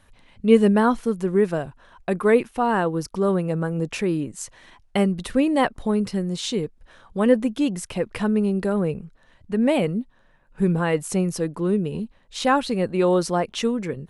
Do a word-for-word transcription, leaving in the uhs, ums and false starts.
Near the mouth of the river, a great fire was glowing among the trees, and between that point and the ship, one of the gigs kept coming and going. The men, whom I had seen so gloomy, shouting at the oars like children,